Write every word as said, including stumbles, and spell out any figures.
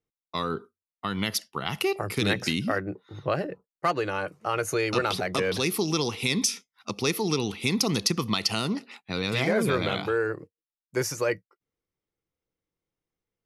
our our next bracket? Our Could next, it be? Our, what? Probably not. Honestly, we're a not pl- that good. A playful little hint? A playful little hint on the tip of my tongue? Do you guys remember? This is like